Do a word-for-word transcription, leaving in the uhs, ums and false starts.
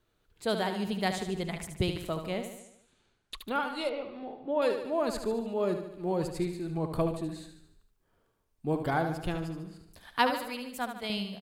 So that you think that should be the next big focus? No, yeah, more, more in school, more, more as teachers, more coaches, more guidance counselors. I was reading something